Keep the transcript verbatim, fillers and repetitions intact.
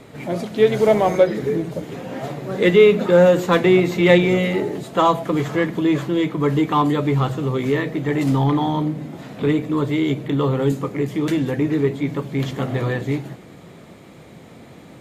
ਕੀ ਜੀ ਪੂਰਾ ਮਾਮਲਾ ਜੀ? ਇਹ ਜੀ ਸਾਡੀ ਸੀ ਆਈ ਏ ਸਟਾਫ ਕਮਿਸ਼ਨਰੇਟ ਪੁਲਿਸ ਨੂੰ ਇੱਕ ਵੱਡੀ ਕਾਮਯਾਬੀ ਹਾਸਲ ਹੋਈ ਹੈ ਕਿ ਜਿਹੜੀ ਨੌ ਨੌ ਤਰੀਕ ਨੂੰ ਅਸੀਂ ਇੱਕ ਕਿਲੋ ਹੈਰੋਇਨ ਪਕੜੀ ਸੀ, ਉਹਦੀ ਲੜੀ ਦੇ ਵਿੱਚ ਹੀ ਤਫਤੀਸ਼ ਕਰਦੇ ਹੋਏ ਸੀ